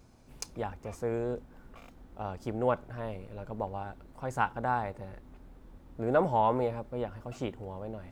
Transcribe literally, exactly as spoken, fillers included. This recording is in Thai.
อยากจะซื้อครีมนวดให้แล้วก็บอกว่าค่อยสระก็ได้แต่หรือน้ำหอมเนี่ยครับก็อยากให้เขาฉีดหัวไว้หน่อย